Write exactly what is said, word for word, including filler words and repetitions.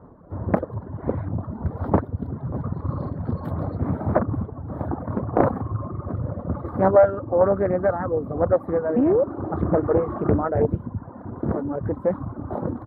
यहाँ पर औरों के रेजर हैं बहुत ज़बरदस्त रेजर है। आजकल बड़ी इसकी डिमांड आई थी और मार्केट से